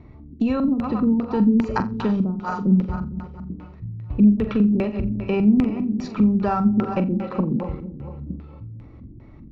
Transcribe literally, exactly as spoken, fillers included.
you have to go to this action box in the app. You have to click it and scroll down to edit code.